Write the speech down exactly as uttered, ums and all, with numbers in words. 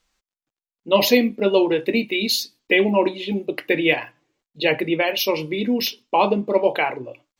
No sempre la uretritis té un origen bacterià, ja que diversos virus poden provocar-la.